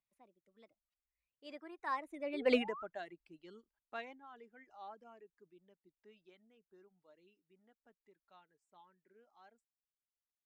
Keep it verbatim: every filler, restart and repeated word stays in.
அறிவித்துள்ளது. இது குறித்து அரசிதழில் வெளியிடப்பட்ட அறிக்கையில் பயனாளிகள் ஆதாருக்கு விண்ணப்பித்து எண்ணெய் பெறும் வரை விண்ணப்பத்திற்கான சான்று அரசு